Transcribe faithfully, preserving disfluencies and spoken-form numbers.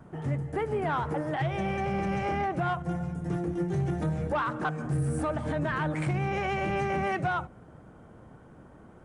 الدنيا العيبة وعقد الصلح مع الخيبة.